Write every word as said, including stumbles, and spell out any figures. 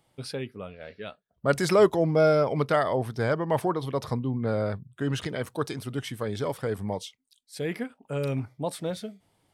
Dat is zeker belangrijk, ja. Maar het is leuk om, uh, om het daarover te hebben. Maar voordat we dat gaan doen, uh, kun je misschien even een korte introductie van jezelf geven, Mats? Zeker. Um, Mats van Essen,